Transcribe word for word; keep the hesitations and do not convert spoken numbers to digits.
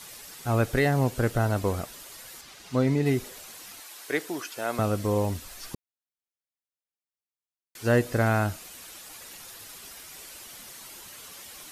ale priamo pre Pána Boha. Moji milí, pripúšťam, alebo zajtra